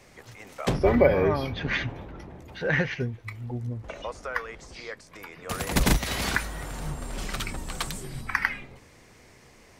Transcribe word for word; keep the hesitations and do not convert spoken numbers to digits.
Są weź. Przestań to gówno. Hostile H C X D in your area.